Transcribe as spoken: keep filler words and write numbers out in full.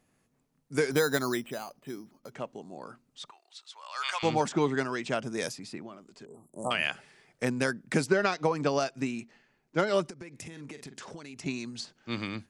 they're, they're going to reach out to a couple more schools as well, or a couple mm-hmm. more schools are going to reach out to the S E C, one of the two. And, oh yeah, and they're because they're not going to let the they're going to let the Big Ten get to twenty teams. Mm-hmm.